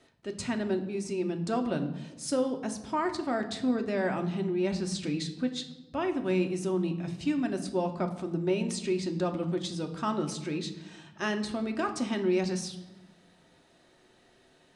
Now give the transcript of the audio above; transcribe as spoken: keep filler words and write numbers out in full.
the Tenement Museum in Dublin. So as part of our tour there on Henrietta Street, which by the way is only a few minutes walk up from the main street in Dublin, which is O'Connell Street, and when we got to Henrietta